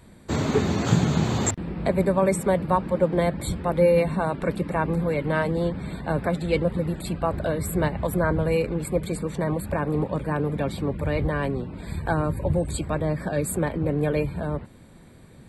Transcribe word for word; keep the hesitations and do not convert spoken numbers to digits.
Evidovali jsme dva podobné případy protiprávního jednání. Každý jednotlivý případ jsme oznámili místně příslušnému správnímu orgánu k dalšímu projednání. V obou případech jsme neměli